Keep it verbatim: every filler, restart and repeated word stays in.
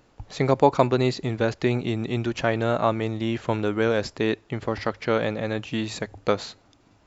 Singapore companies investing in Indochina are mainly from the real estate infrastructure and energy sectors